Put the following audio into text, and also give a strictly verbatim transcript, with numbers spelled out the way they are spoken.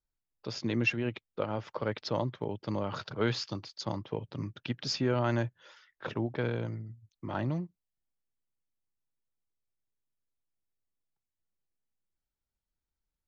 Das ist immer schwierig, darauf korrekt zu antworten oder auch tröstend zu antworten. Und gibt es hier eine kluge ähm, Meinung?